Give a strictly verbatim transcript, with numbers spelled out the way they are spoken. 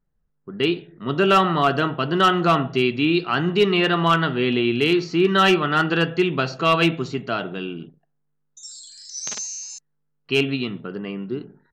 முதலாம் மாதம் பதினான்காம் தேதி அந்தி நேரமான வேளையிலே சீனாய் வனாந்தரத்தில் பஸ்காவை புசித்தார்கள். கேள்வி எண் பதினைந்து.